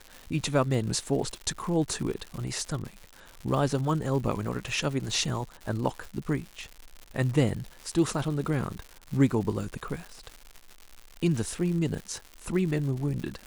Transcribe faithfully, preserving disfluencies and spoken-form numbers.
Each of our men was forced to crawl to it on his stomach, rise on one elbow in order to shove in the shell and lock the breech, and then, still flat on the ground, wriggle below the crest. In the three minutes, three men were wounded